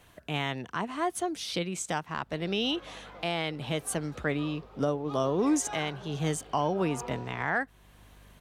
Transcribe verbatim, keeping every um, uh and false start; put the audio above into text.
And I've had some shitty stuff happen to me and hit some pretty low lows, and he has always been there.